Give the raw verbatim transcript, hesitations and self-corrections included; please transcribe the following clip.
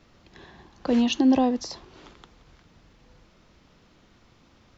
конечно нравится